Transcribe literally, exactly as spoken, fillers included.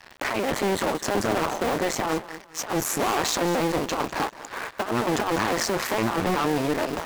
它也是一种真正的活的像像死而生的一种状态，然后那种状态是非常非常迷人的。